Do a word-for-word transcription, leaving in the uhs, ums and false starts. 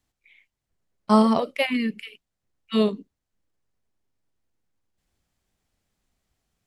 Ờ, ok ok. Ừ.